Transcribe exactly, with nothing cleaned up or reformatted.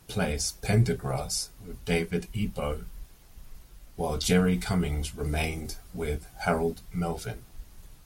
plays Pendergrass with David Ebo, while Jerry Cummings remained with Harold Melvin.